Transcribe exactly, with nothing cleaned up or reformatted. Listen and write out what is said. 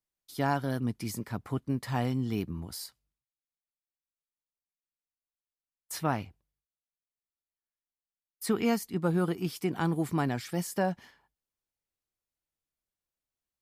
Jahre mit diesen kaputten Teilen leben muss. zwei. Zuerst überhöre ich den Anruf meiner Schwester,